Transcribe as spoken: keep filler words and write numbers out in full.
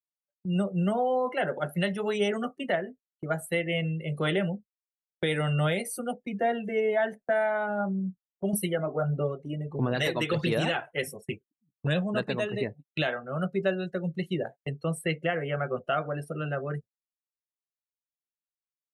No, no, claro, al final yo voy a ir a un hospital que va a ser en, en Coelemu, pero no es un hospital de alta, mm, ¿cómo se llama cuando tiene como ¿Como de alta de, de complejidad? complejidad? Eso sí. No es un De alta hospital de, complejidad. claro, no es un hospital de alta complejidad. Entonces, claro, ella me ha contado cuáles son las labores